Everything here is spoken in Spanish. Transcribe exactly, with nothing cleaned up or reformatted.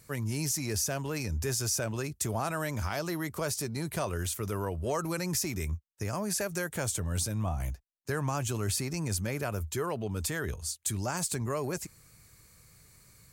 Bring easy assembly and disassembly to honoring highly requested new colors for their award-winning seating, they always have their customers in mind. Their modular seating is made out of durable materials to last and grow with you.